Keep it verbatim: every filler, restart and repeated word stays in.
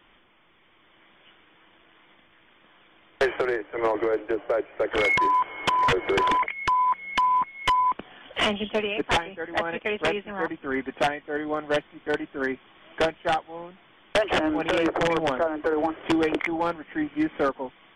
thirty-eight, Seminole, go ahead and dispatch second rescue. Engine thirty-eight, Battalion thirty-one, rescue thirty-three, Battalion thirty-one, rescue thirty-three, gunshot wound, twenty-eight twenty-one, two eight two one, retrieve view circle.